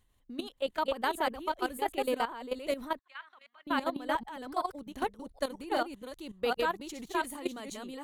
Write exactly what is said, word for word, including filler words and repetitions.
मी एका पदासाठी अर्ज केलेला तेव्हा त्या कंपनीने मला इतकं उद्धट उत्तर दिलं की बेकार चिडचिड झाली माझी.